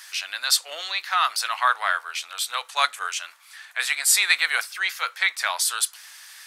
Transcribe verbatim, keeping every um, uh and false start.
And this only comes in a hardwire version. There's no plugged version. As you can see, they give you a three foot pigtail, so there's